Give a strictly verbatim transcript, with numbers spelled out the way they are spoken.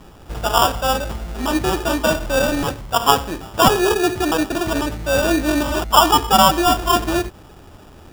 सरासर मंत्री संसद से मत कहा थी। कल मुख्यमंत्री हेमंत सोरेन जी ने आगाह करा दिया था कि